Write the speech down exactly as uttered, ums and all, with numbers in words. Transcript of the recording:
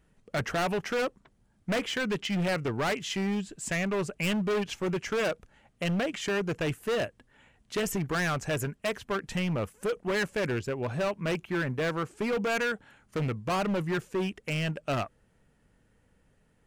a travel trip? Make sure that you have the right shoes, sandals, and boots for the trip, and make sure that they fit. Jesse Brown's has an expert team of footwear fitters that will help make your endeavor feel better from the bottom of your feet and up.